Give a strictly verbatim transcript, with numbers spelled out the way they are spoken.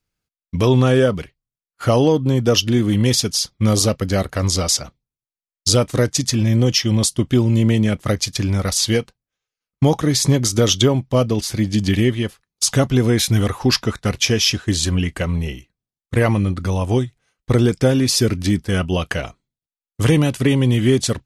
Был ноябрь, холодный дождливый месяц на западе Арканзаса. За отвратительной ночью наступил не менее отвратительный рассвет. Мокрый снег с дождем падал среди деревьев, скапливаясь на верхушках торчащих из земли камней. Прямо над головой пролетали сердитые облака. Время от времени ветер